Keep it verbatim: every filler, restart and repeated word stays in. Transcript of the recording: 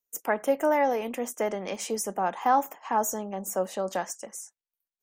particularly interested in issues about health, housing, and social justice.